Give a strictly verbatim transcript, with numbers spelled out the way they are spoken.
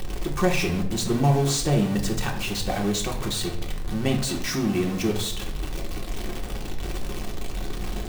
Depression is the moral stain that attaches to aristocracy and makes it truly unjust.